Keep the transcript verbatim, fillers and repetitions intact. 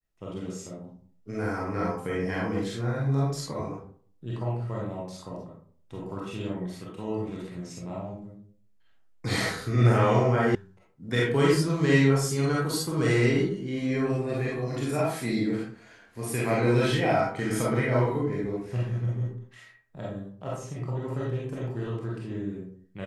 para a duração? Não, não, foi realmente na, na autoescola. E como que foi na autoescola? Tu curtia o instrutor, o jeito que ele ensinava? Não, aí depois do meio, assim, eu me acostumei e eu levei como desafio. Você vai me elogiar, porque ele só brigava comigo. É, assim, comigo foi bem tranquilo, porque, né,